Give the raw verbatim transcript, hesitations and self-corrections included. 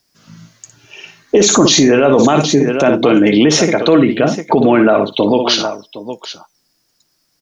Es considerado mártir tanto en la Iglesia católica como en la ortodoxa.